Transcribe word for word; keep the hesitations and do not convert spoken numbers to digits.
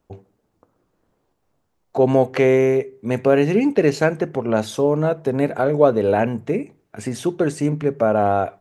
Como que me parecería interesante por la zona tener algo adelante, así súper simple para